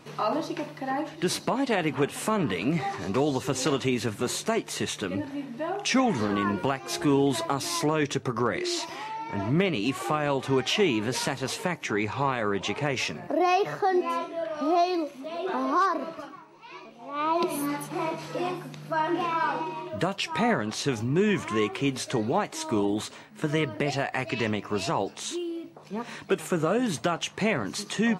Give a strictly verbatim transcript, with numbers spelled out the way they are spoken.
Alles, ik heb kruisjes. Despite adequate funding and all the facilities of the state system, children in black schools are slow to progress and many fail to achieve a satisfactory higher education. Regent heel hard. Dutch parents have moved their kids to white schools for their better academic results. But for those Dutch parents, two